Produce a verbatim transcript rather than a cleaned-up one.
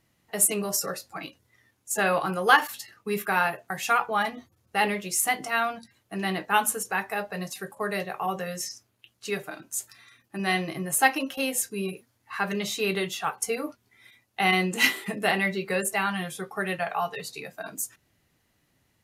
a single source point. So on the left, we've got our shot one, the energy sent down, and then it bounces back up and it's recorded at all those geophones. And then in the second case, we have initiated shot two, and the energy goes down and is recorded at all those geophones.